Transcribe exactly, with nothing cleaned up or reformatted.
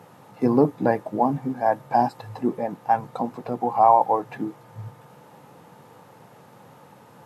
He looked like one who had passed through an uncomfortable hour or two.